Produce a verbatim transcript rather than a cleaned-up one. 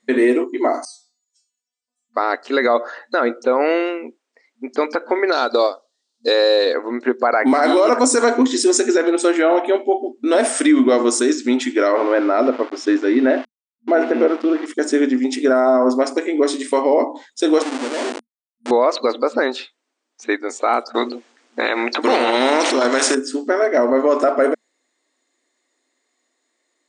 fevereiro e março. Ah, que legal. Não, então, então tá combinado, ó. É, eu vou me preparar aqui. Mas agora você vai curtir, se você quiser vir no São João, aqui é um pouco, não é frio igual a vocês, vinte graus não é nada pra vocês aí, né? Mas a temperatura aqui fica cerca de vinte graus, mas pra quem gosta de forró, você gosta de forró? Gosto, gosto bastante. Sei dançar, tudo. É muito bom. Pronto, aí vai ser super legal, vai voltar pra ir.